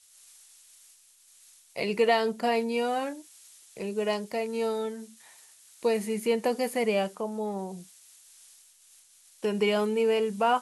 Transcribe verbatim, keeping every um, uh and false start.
El Gran Cañón, el Gran Cañón, pues sí siento que sería como, tendría un nivel bajo